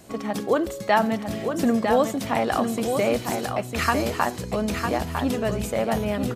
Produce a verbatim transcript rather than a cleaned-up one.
hat und damit hat und zu einem großen Teil auch sich selbst erkannt hat und ja, viel über sich selber lernen